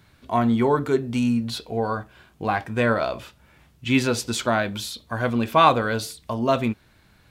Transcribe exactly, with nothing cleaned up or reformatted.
on your good deeds or lack thereof. Jesus describes our Heavenly Father as a loving